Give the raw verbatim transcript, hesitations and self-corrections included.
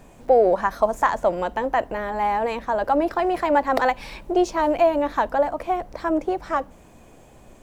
ปู่ค่ะเขาสะสมมาตั้งแต่นานแล้วเลยค่ะแล้วก็ไม่ค่อยมีใครมาทำอะไรดิฉันเองอะค่ะก็เลยโอเคทำที่พัก